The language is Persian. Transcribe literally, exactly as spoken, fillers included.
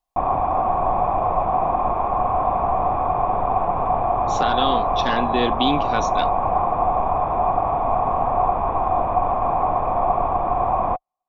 سلام، چندلر بینگ هستم.